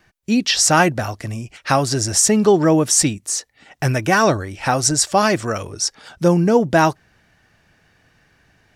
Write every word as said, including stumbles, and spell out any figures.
Each side balcony houses a single row of seats, and the gallery houses five rows, though no balcony